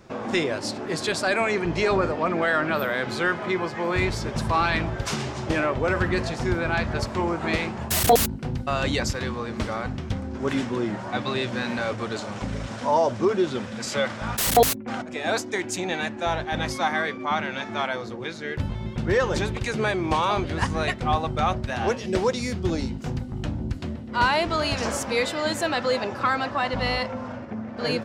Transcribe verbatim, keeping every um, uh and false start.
Theist. It's just I don't even deal with it one way or another. I observe people's beliefs. It's fine. You know, whatever gets you through the night, that's cool with me. Uh, yes, I do believe in God. What do you believe? I believe in uh, Buddhism. Oh, Buddhism. Yes, sir. Okay, I was thirteen and I thought, and I saw Harry Potter and I thought I was a wizard. Really? Just because my mom was like all about that. What, what do you believe? I believe in spiritualism. I believe in karma quite a bit. I believe